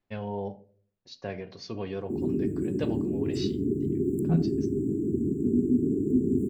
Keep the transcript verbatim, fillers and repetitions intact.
をしてあげるとすごい喜んでくれて、僕も嬉しいっていう感じですね。